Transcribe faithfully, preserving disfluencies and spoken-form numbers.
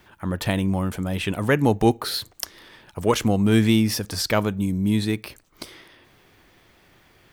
I'm retaining more information. I've read more books. I've watched more movies. I've discovered new music.